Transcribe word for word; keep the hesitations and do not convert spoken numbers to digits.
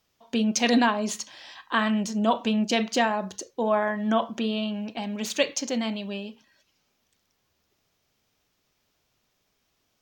being tyrannised and not being jib-jabbed or not being um, restricted in any way.